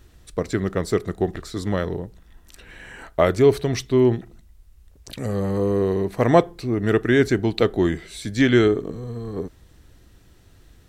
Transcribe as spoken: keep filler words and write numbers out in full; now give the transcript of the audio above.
спортивно-концертный комплекс Измайлово. А дело в том, что формат мероприятия был такой. Сидели